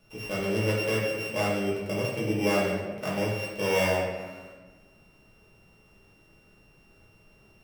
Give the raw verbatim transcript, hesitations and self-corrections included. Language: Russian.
устанавливаться с вами, потому что беглан, потому что